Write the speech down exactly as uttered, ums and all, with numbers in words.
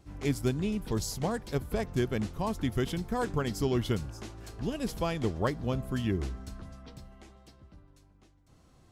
is the need for smart, effective, and cost-efficient card printing solutions. Let us find the right one for you.